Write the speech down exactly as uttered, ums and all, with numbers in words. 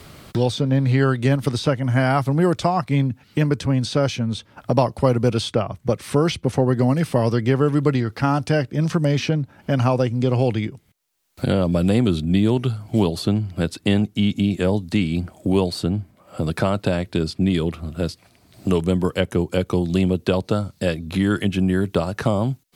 Wilson in here again for the second half, and we were talking in between sessions about quite a bit of stuff. But first, before we go any farther, give everybody your contact information and how they can get a hold of you. Uh, my name is Neeld Wilson. That's N E E L D, Wilson. And the contact is Neeld, that's November Echo Echo Lima Delta, at gear engineer dot com.